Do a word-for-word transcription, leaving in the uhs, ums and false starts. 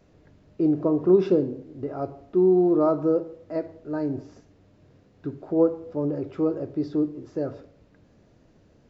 In conclusion, there are two rather apt lines to quote from the actual episode itself.